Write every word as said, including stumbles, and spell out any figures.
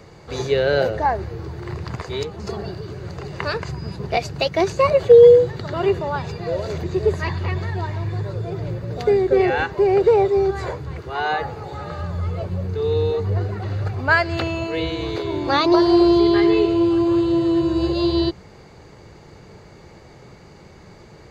Iya. Okay. Huh? Let's take a selfie. Sorry for what? Yeah. One, two, money, three, money, money.